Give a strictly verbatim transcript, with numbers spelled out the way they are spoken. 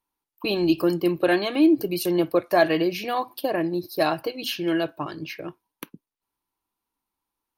Quindi contemporaneamente bisogna portare le ginocchia rannicchiate vicino alla pancia.